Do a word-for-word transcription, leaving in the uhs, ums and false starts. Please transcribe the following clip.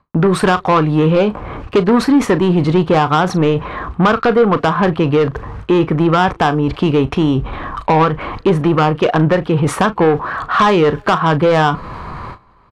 دوسرا قول یہ ہے کہ دوسری صدی ہجری کے آغاز میں مرقد مطہر کے گرد ایک دیوار تعمیر کی گئی تھی اور اس دیوار کے اندر کے حصہ کو حائر کہا گیا۔